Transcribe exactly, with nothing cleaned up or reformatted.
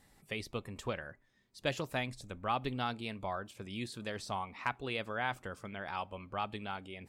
Facebook, and Twitter. Special thanks to the Brobdingnagian Bards for the use of their song Happily Ever After from their album Brobdingnagian